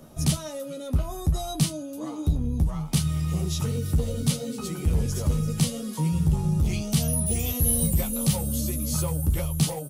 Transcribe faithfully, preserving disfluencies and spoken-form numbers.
Inspired when I'm on the move. Headed straight for the money. G, here we go. We got the whole city sold up, roll